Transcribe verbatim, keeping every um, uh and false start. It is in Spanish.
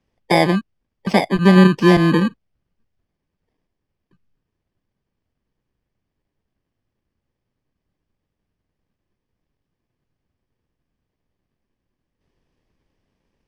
Pero, o sea, yo no entiendo.